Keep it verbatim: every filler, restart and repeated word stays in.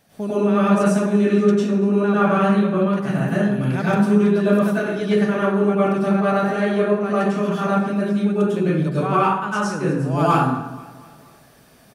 ሆኖም ማህበረሰቡ የልጆችን ጉሮና ባህሪ በመከታተል መልካም ትውልድ ለመፍጠር እየተከናወኑ ባሉ ተግባራት ላይ የበኩላቸውን ኃላፊነት ሊወጡ እንደሚገባ አስገንዝበዋል።